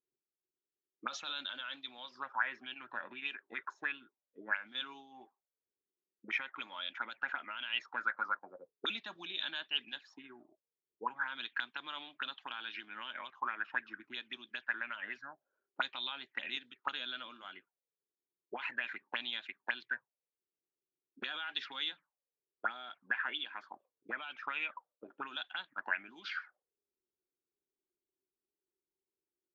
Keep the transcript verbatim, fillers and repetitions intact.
مثلا انا عندي موظف عايز منه تقرير اكسل يعمله بشكل معين، فبتفق معاه انا عايز كذا كذا كذا. يقول لي طب وليه انا اتعب نفسي و... واروح اعمل الكلام؟ طب انا ممكن ادخل على جيميناي او ادخل على شات جي بي تي اديله الداتا اللي انا عايزها فيطلع لي التقرير بالطريقه اللي انا اقول له عليها، واحده في الثانيه في الثالثه. جاء بعد شويه ده حقيقي حصل، جاء بعد شويه قلت له لا ما تعملوش،